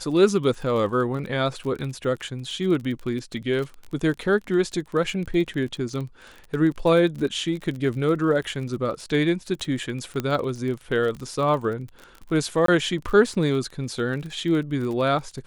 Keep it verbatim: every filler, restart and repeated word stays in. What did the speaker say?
Elizabeth, however, when asked what instructions she would be pleased to give, with her characteristic Russian patriotism, had replied that she could give no directions about state institutions, for that was the affair of the sovereign, but as far as she personally was concerned, she would be the last to